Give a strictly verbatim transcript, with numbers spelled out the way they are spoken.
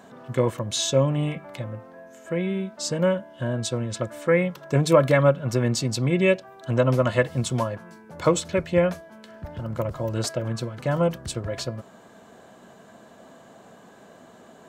Go from Sony Gamut three, Cine, and Sony S Log three, DaVinci Wide Gamut and DaVinci Intermediate. And then I'm gonna head into my post clip here, and I'm gonna call this DaVinci Wide Gamut to Rec seven.